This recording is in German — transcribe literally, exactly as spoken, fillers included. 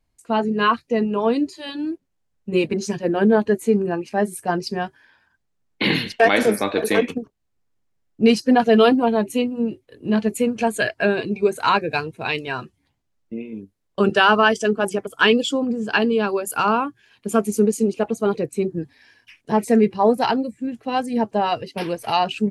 quasi nach der neunten, nee, bin ich nach der neunten oder nach der zehnten gegangen? Ich weiß es gar nicht mehr. Ich weiß Meistens nicht, nach der zehnten. Nee, ich bin nach der neunten oder nach der zehnten, nach der zehnten Klasse äh, in die U S A gegangen für ein Jahr. Hm. Und da war ich dann quasi, ich habe das eingeschoben, dieses eine Jahr U S A. Das hat sich so ein bisschen, ich glaube, das war nach der zehnten. Da hat sich dann wie Pause angefühlt quasi. Ich habe da, ich war in den U S A, Schule